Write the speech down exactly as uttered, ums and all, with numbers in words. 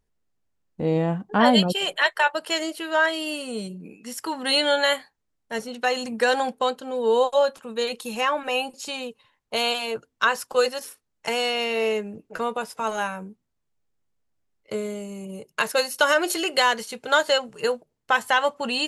É. A Ai, mas gente acaba que a gente vai descobrindo, né? A gente vai ligando um ponto no outro, ver que realmente é, as coisas, é, como eu posso falar? É, as coisas estão realmente ligadas. Tipo, nossa, eu, eu passava por isso.